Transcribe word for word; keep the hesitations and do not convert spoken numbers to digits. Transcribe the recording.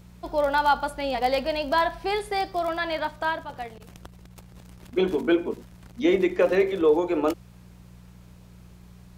तो कोरोना वापस नहीं आएगा, लेकिन एक बार फिर से कोरोना ने रफ्तार पकड़ ली। बिल्कुल बिल्कुल यही दिक्कत है कि लोगों के मन